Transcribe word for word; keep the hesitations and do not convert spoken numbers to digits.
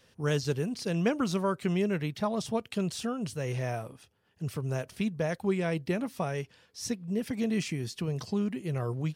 Residents and members of our community tell us what concerns they have, and from that feedback, we identify significant issues to include in our weekly